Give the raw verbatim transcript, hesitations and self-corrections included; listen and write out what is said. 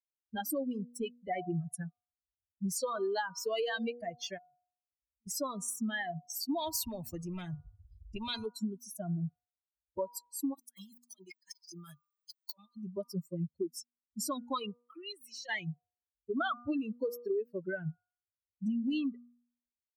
Na so wind take die the matter. The son laugh, say, oya, make I try. The son smile, small, small for the man. The man not to notice am, but small time he come dey catch the man. He comot the button for him coat. The son come increase the shine. The man pull him coat away for ground. The wind